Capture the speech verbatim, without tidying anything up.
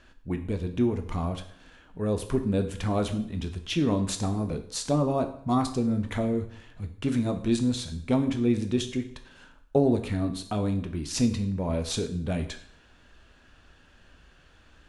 We'd better do it apart, or else put an advertisement into the Chiron Star that Starlight, Marston and Co are giving up business and going to leave the district, all accounts owing to be sent in by a certain date.